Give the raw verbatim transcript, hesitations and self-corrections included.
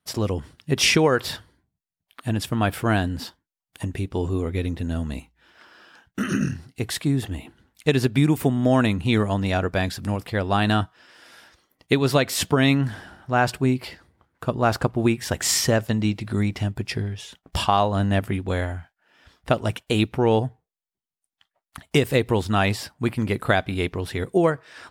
It's little. It's short, and it's for my friends and people who are getting to know me. Excuse me. It is a beautiful morning here on the Outer Banks of North Carolina. It was like spring last week, last couple weeks, like seventy degree temperatures, pollen everywhere. Felt like April. If April's nice, we can get crappy Aprils here. Or